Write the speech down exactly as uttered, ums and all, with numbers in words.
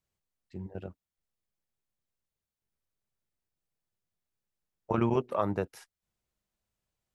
Dinlerim. Hollywood Undead.